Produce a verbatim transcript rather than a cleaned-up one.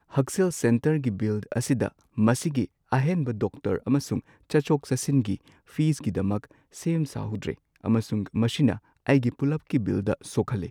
ꯍꯛꯁꯦꯜ ꯁꯦꯟꯇꯔꯒꯤ ꯕꯤꯜ ꯑꯁꯤꯗ ꯃꯁꯤꯒꯤ ꯑꯍꯦꯟꯕ ꯗꯣꯛꯇꯔ ꯑꯃꯁꯨꯡ ꯆꯠꯊꯣꯛ-ꯆꯠꯁꯤꯟꯒꯤ ꯐꯤꯁꯀꯤꯗꯃꯛ ꯁꯦꯝ-ꯁꯥꯍꯧꯗ꯭ꯔꯦ, ꯑꯃꯁꯨꯡ ꯃꯁꯤꯅ ꯑꯩꯒꯤ ꯄꯨꯂꯞꯀꯤ ꯕꯤꯜꯗ ꯁꯣꯛꯍꯜꯂꯦ꯫